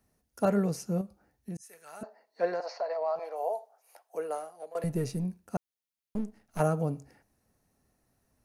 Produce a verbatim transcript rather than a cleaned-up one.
카를로스 일 세가 열여섯 살의 왕위로 올라 어머니 대신 아라곤